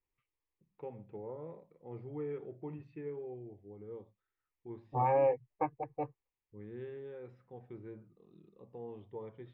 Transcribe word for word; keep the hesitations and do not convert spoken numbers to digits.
comme toi. On jouait aux policiers, aux voleurs aussi. Ouais, Oui, ce qu'on faisait. Attends, je dois réfléchir.